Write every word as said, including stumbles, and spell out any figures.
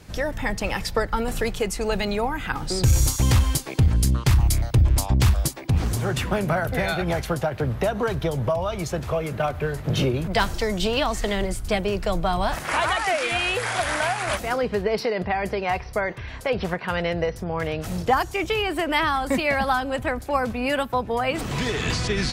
You're a parenting expert on the three kids who live in your house. We're joined by our parenting yeah. expert, Doctor Deborah Gilboa. You said call you Doctor G. Doctor G, also known as Debbie Gilboa. Hi, Hi. Doctor G. Hello. Family physician and parenting expert. Thank you for coming in this morning. Doctor G is in the house here along with her four beautiful boys. This is